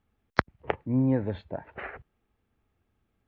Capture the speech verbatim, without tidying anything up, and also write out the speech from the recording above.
Не за что.